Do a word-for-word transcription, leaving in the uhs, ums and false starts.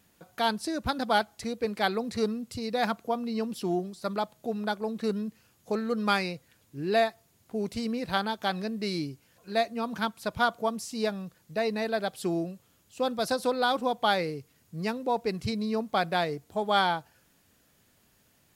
การซื้อพันธบัตรถือเป็นการลงทุนที่ได้รับความนิยมสูงสำหรับกลุ่มนักลงทุนคนรุ่นใหม่และผู้ที่มีฐานะการเงินดีและยอมรับสภาพความเสี่ยงได้ในระดับสูงส่วนประชาชนลาวทั่วไปยังบ่เป็นที่นิยมปานใดเพราะว่า